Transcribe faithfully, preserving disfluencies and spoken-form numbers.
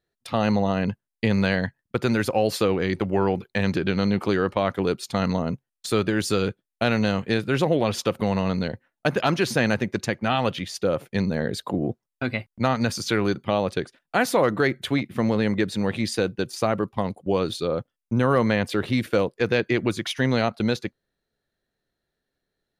timeline in there. But then there's also a the world ended in a nuclear apocalypse timeline. So there's a, I don't know, it, there's a whole lot of stuff going on in there. I th- I'm just saying, I think the technology stuff in there is cool. Okay. Not necessarily the politics. I saw a great tweet from William Gibson where he said that Cyberpunk was a neuromancer. He felt that it was extremely optimistic.